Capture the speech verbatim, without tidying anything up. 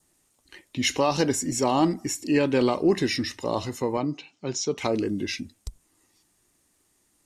Die Sprache des Isan ist eher der laotischen Sprache verwandt als der thailändischen.